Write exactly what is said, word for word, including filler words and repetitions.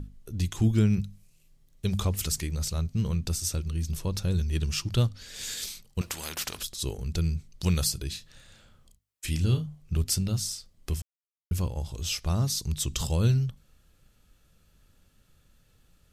die Kugeln im Kopf des Gegners landen und das ist halt ein Riesenvorteil in jedem Shooter und du halt stirbst so und dann wunderst du dich. Viele nutzen das bewusst auch aus Spaß, um zu trollen.